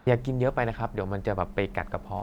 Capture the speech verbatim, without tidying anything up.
อย่ากินเยอะไปนะครับเดี๋ยวมันจะแบบไปกัดกระเพาะ